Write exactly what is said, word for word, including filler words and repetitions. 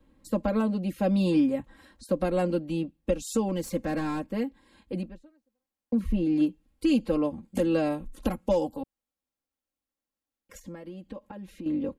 Sto parlando di famiglia, sto parlando di persone separate e di persone con figli. Titolo del tra poco. Ex marito al figlio.